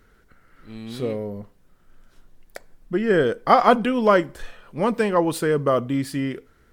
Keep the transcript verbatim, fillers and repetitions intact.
Mm-hmm. So, but yeah, I, I do like one thing I will say about D C.